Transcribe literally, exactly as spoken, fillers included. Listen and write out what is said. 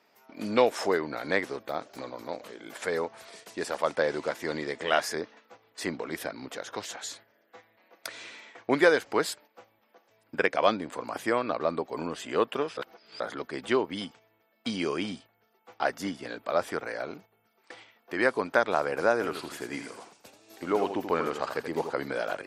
no fue una anécdota, no, no, no, el feo y esa falta de educación y de clase simbolizan muchas cosas. Un día después, recabando información, hablando con unos y otros, tras lo que yo vi y oí allí en el Palacio Real, te voy a contar la verdad de lo sucedido. Y luego tú pones los adjetivos que a mí me da la risa.